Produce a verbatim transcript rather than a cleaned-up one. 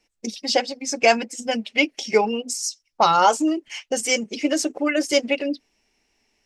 Ich beschäftige mich so gern mit diesen Entwicklungsphasen, dass die, ich finde das so cool, dass die Entwicklungsphasen